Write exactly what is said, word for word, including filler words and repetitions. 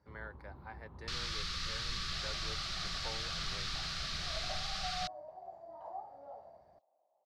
America. I had dinner with Aaron, Douglas, Nicole, and Wayne.